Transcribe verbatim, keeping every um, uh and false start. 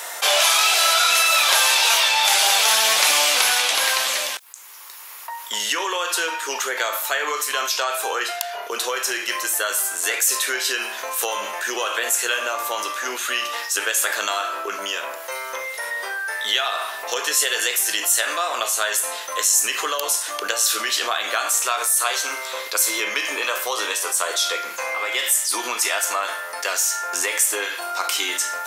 Jo Leute, Pyrotracker Fireworks wieder am Start für euch und heute gibt es das sechste Türchen vom Pyro Adventskalender von The Pyro Freak, Silvesterkanal und mir. Ja, heute ist ja der sechste Dezember und das heißt, es ist Nikolaus und das ist für mich immer ein ganz klares Zeichen, dass wir hier mitten in der Vorsilvesterzeit stecken. Aber jetzt suchen wir uns hier erstmal das sechste Paket